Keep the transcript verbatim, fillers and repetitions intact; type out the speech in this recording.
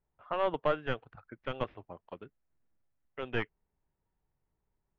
하나도 빠지지 않고 다 극장 가서 봤거든? 그런데